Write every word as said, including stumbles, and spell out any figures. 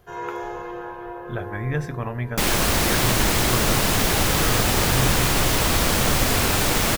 Las medidas económicas del gobierno de Venezuela